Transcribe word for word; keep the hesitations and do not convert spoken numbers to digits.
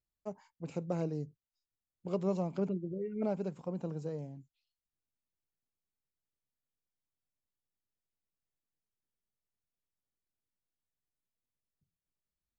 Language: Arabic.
بتحبها ليه؟ بغض النظر عن قيمتها الغذائيه، وانا هفيدك في قيمتها الغذائيه يعني.